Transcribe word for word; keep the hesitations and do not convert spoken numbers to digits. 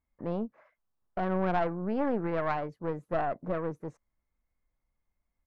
me. And what I really realized was that there was this